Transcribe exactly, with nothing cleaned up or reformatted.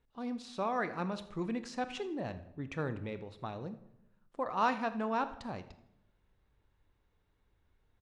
"I am sorry I must prove an exception, then," returned Mabel, smiling, "for I have no appetite."